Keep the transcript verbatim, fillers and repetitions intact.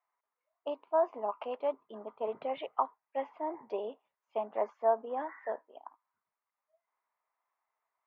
It was located in the territory of present-day Central Serbia, Serbia.